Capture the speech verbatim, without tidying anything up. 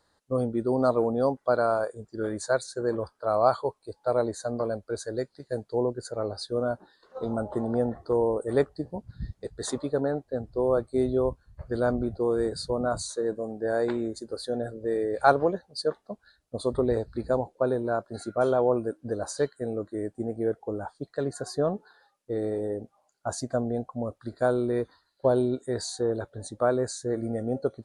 nos invitó a una reunión para interiorizarse de los trabajos que está realizando la empresa eléctrica en todo lo que se relaciona el mantenimiento eléctrico, específicamente en todo aquello del ámbito de zonas eh, donde hay situaciones de árboles, ¿no es cierto? Nosotros les explicamos cuál es la principal labor de, de la S E C en lo que tiene que ver con la fiscalización, eh, así también como explicarle cuáles son eh, los principales eh, lineamientos que